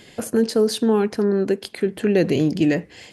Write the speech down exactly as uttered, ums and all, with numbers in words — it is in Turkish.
Aslında çalışma ortamındaki kültürle de ilgili.